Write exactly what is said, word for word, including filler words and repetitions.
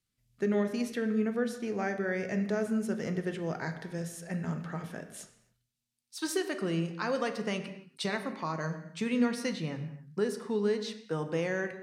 the Northeastern University Library, and dozens of individual activists and nonprofits. Specifically, I would like to thank Jennifer Potter, Judy Norsigian, Liz Coolidge, Bill Baird,